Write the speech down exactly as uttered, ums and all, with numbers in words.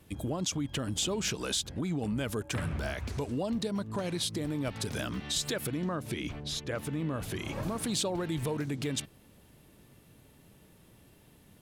Once we turn socialist, we will never turn back. But one Democrat is standing up to them. Stephanie Murphy. Stephanie Murphy. Murphy's already voted against